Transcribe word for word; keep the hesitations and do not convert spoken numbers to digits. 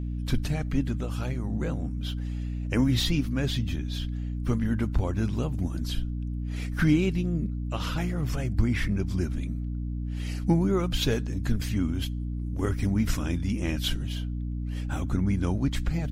to tap into the higher realms and receive messages from your departed loved ones, creating a higher vibration of living. When we are upset and confused, where can we find the answers? How can we know which path